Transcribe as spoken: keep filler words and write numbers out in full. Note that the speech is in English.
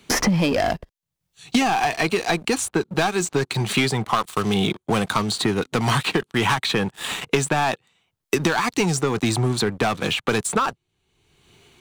to hear. Yeah, I, I, I guess that that is the confusing part for me when it comes to the, the market reaction, is that they're acting as though these moves are dovish, but it's not